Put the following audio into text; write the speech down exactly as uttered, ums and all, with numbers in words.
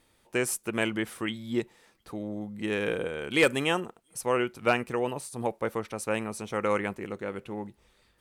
Melby Free tog eh, ledningen, svarade ut Van Kronos som hoppade i första sväng och sen körde Örjan till och övertog.